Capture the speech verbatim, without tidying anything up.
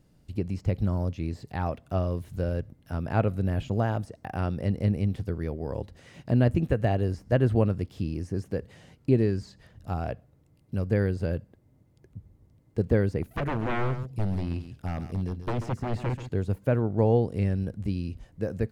to get these technologies out of the um, out of the national labs um, and, and into the real world. And I think that that is that is one of the keys, is that it is, uh, you know, there is a that there is a federal role in the um, in the basic research. There's a federal role in the the, the